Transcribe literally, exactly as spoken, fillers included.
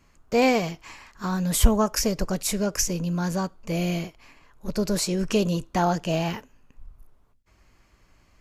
で、あの、小学生とか中学生に混ざって、一昨年受けに行ったわけ。